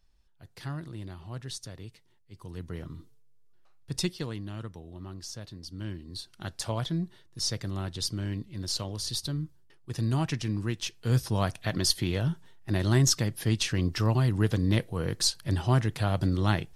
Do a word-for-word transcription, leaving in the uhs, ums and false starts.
are currently in a hydrostatic equilibrium. Particularly notable among Saturn's moons are Titan, the second largest moon in the solar system, with a nitrogen-rich Earth-like atmosphere and a landscape featuring dry river networks and hydrocarbon lakes.